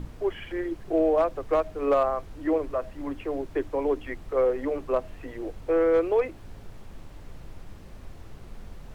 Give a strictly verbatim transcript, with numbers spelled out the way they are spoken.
și o altă clasă la Ion Vlasiu, Liceul Tehnologic Ion Vlasiu. Noi